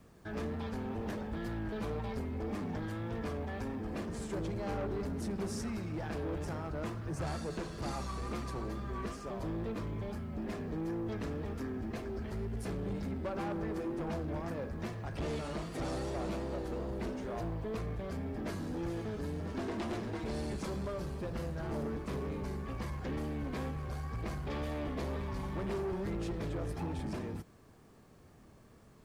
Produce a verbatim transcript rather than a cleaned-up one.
Stretching out into the sea at Guantanamo, is that what the prophet told me it's all? Give it to me, but I really don't want it. I can't untie, I don't love the draw. It's a month and an hour a day. When you're reaching, just pushes it.